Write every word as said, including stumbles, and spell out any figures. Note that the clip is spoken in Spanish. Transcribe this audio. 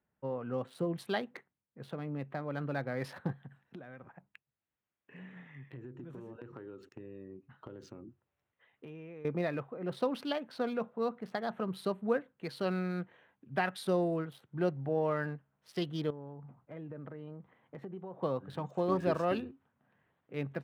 O los Souls-like, eso a mí me está volando la cabeza, la verdad. Ese No sé si tipo de juegos que, ¿cuáles son? Eh, mira, los, jue- los Souls-like son los juegos que saca From Software, que son Dark Souls, Bloodborne, Sekiro, Elden Ring, ese tipo de juegos, que son Sí, juegos ese de estilo. rol en